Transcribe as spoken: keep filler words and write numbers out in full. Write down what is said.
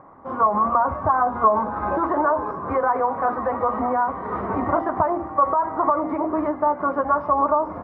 masażom, którzy nas wspierają każdego dnia. I proszę Państwa, bardzo Wam dziękuję za to, że naszą rozmowę